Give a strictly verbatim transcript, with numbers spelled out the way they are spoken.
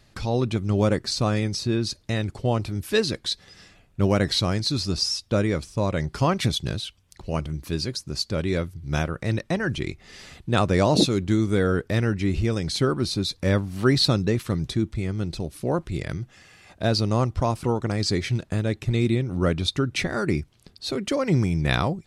College of Noetic Sciences and Quantum Physics. Noetic Sciences, the study of thought and consciousness. Quantum Physics, the study of matter and energy. Now, they also do their energy healing services every Sunday from two p.m. until four p.m. as a nonprofit organization and a Canadian registered charity. So joining me now